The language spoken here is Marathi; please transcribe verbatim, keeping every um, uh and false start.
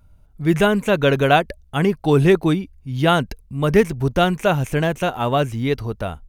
विजांचा गडगडाट आणि कोल्हेकुई यांत मधेच भुतांचा हसण्याचा आवाज येत होता.